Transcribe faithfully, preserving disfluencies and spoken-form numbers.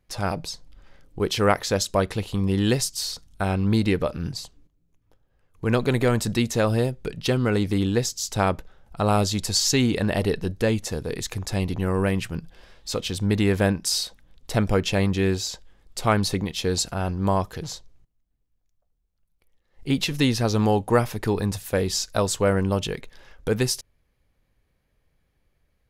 tabs, which are accessed by clicking the Lists and Media buttons. We're not going to go into detail here, but generally the Lists tab allows you to see and edit the data that is contained in your arrangement, such as MIDI events, tempo changes, time signatures, and markers. Each of these has a more graphical interface elsewhere in Logic, but this